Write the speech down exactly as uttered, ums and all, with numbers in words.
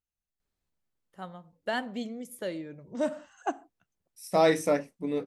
Tamam. Ben bilmiş sayıyorum. Say say bunu